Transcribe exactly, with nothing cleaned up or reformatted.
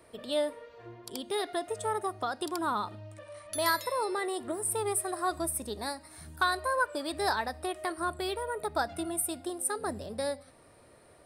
හිටිය. ඊට ප්‍රතිචාර දක්වා තිබුණා. මේ අතර ඔමානයේ ගෘහ සේවය සඳහා ගොස් සිටින කාන්තාවක් විවිධ අඩත්තෙට්ටම් හා පීඩාවන්ට පත්වීමේ සිද්ධීන් සම්බන්ධයෙන්